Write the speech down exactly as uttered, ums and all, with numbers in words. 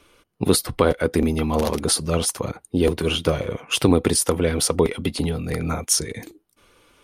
Выступая от имени малого государства, я утверждаю, что мы представляем собой объединенные нации.